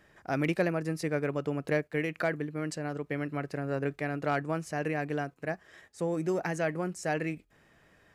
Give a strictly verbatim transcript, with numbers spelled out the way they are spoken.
medical ಎಮರ್ಜೆನ್ಸಿಗಾಗಿರ್ಬೋದು, ಮತ್ತು credit card bill payments ಏನಾದರೂ payment ಮಾಡ್ತೀರ ಅಂದರೆ ಅದಕ್ಕೆ ನಂತರ ಅಡ್ವಾನ್ಸ್ ಸ್ಯಾಲ್ರಿ ಆಗಿಲ್ಲ ಅಂದರೆ ಸೊ ಇದು ಆ್ಯಸ್ ಅಡ್ವಾನ್ಸ್ ಸ್ಯಾಲ್ರಿ